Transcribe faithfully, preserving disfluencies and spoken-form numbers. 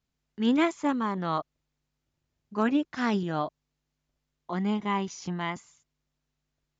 皆様のご理解をお願いします。